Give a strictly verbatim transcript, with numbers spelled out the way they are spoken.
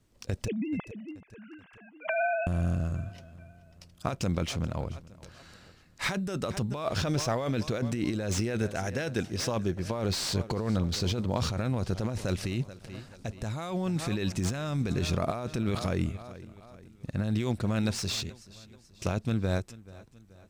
آه. هات نبلشوا من أول. حدد أطباء خمس عوامل تؤدي إلى زيادة أعداد الإصابة بفيروس كورونا المستجد مؤخرا، وتتمثل في التهاون في الالتزام بالإجراءات الوقائية. يعني اليوم كمان نفس الشيء، طلعت من البيت